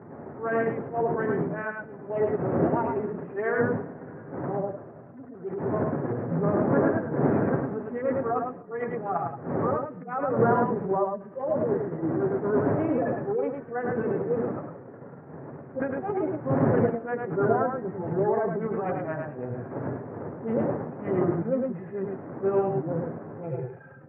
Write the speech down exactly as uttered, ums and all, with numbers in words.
Spring, celebrating past and later, the holidays and shares. Uh, the day for us to praise God. For us to gather around His love, to celebrate Jesus, to receive that great treasure that is with us. The thing is something expected there aren't people, Lord, I do right now. He is huge, really just filled with faith.